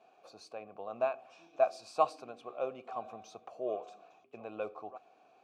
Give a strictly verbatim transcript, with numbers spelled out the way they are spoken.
sustainable. And that, that sustenance will only come from support in the local